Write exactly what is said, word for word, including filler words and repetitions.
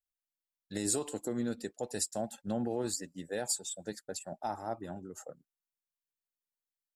Les autres communautés protestantes, nombreuses et diverses, sont d'expression arabe et anglophone.